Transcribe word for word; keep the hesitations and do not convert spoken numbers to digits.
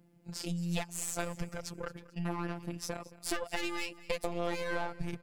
Yes, I don't think that's a word. No, I don't think so. So anyway, it's weird.